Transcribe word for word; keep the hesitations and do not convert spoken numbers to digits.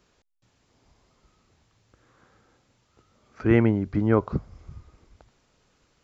времени пенек